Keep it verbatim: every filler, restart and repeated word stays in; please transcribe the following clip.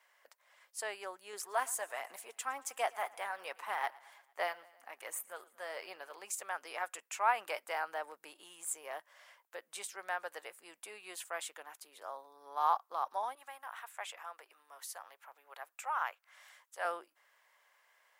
So you'll use less of it. And if you're trying to get that down your pet, then I guess the, the you know the least amount that you have to try and get down there would be easier. But just remember that if you do use fresh, you're going to have to use a lot, lot more. And you may not have fresh at home, but you most certainly probably would have dry. So